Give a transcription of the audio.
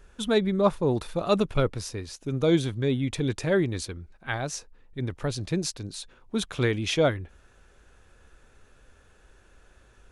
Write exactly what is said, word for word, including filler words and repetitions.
may be muffled for other purposes than those of mere utilitarianism, as, in the present instance, was clearly shown.